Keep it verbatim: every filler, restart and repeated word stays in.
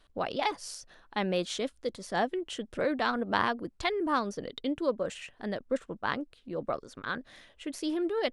Why, yes, I made shift that a servant should throw down a bag with ten pounds in it into a bush, and that Bushel Bank, your brother's man, should see him do it.